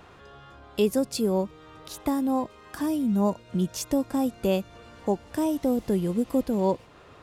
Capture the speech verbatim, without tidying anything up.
蝦夷地を北の海の道と書いて北海道と呼ぶことを